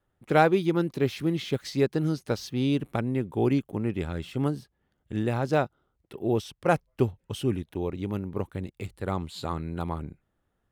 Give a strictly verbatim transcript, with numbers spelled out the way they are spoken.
تر٘اوِ یمن تر٘یشونی شخصیتن ہنز تصویر پننہِ گوری کُن رِہٲیشہِ منز ، لہذا تہٕ اوس پر٘یتھ دۄہ اصولی طور یمن برونہہ كَنہِ احترام سان نمان ۔